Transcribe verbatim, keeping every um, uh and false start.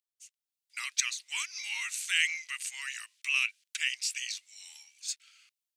Now just one more thing before your blood paints these walls.